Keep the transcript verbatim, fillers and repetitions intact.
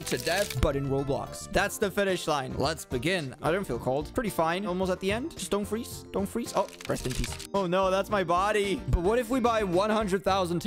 to death, but in Roblox. That's the finish line. Let's begin. I don't feel cold. Pretty fine. Almost at the end. Just don't freeze. Don't freeze. Oh, rest in peace. Oh no, that's my body. But what if we buy one hundred thousand